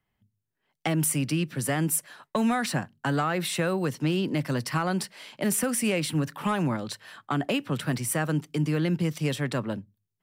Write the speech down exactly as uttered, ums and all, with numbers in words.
M C D presents Omerta, a live show with me, Nicola Tallant, in association with Crime World on April twenty-seventh in the Olympia Theatre, Dublin.